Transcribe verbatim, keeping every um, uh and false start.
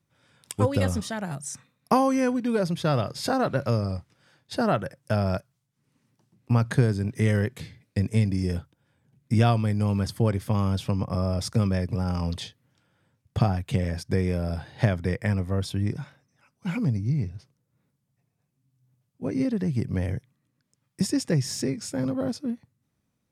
Oh, we got uh, some shout outs. Oh yeah, we do got some shout outs. Shout out to uh shout out to uh my cousin Eric in India. Y'all may know him as forty Fonz from uh Scumbag Lounge podcast. They uh have their anniversary. How many years? What year did they get married? Is this their sixth anniversary?